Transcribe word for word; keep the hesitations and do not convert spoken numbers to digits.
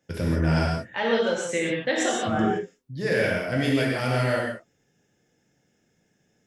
with them or not. I love those too. They're so fun. Yeah, I mean, like, on our